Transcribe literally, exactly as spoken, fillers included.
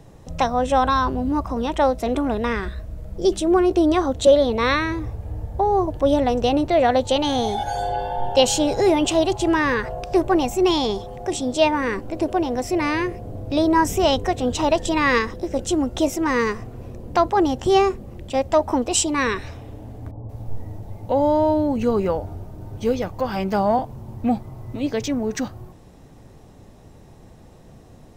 tại hồi giờ đó muốn mua không nhớ trâu dẫn trong lửa nà ý chỉ muốn đi tìm nhớ học chế liền á ô bây giờ lần đến nên tôi rõ lời chế nè để xin ư yon chơi đấy chứ mà từ bao nhiêu xí nè có chuyện chơi mà từ từ bao nhiêu cái xí nà lý nó sẽ có chuyện chơi đấy chứ nà ư cái chuyện một kia xí mà tao bao nhiêu thia chơi tao không tới xí nà ô yo yo yo giờ có hành đó mua mua cái chuyện mua chưa